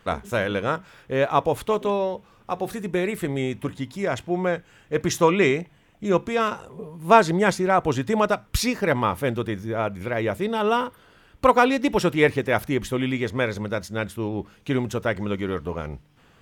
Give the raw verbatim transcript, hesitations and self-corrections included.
θα έλεγα, ε, από, αυτό το, από αυτή την περίφημη τουρκική, ας πούμε, επιστολή, η οποία βάζει μια σειρά αποζητήματα, ψύχραιμα φαίνεται ότι αντιδράει η Αθήνα, αλλά προκαλεί εντύπωση ότι έρχεται αυτή η επιστολή λίγες μέρες μετά τη συνάντηση του κ. Μητσοτάκη με τον κ. Ερντογάν.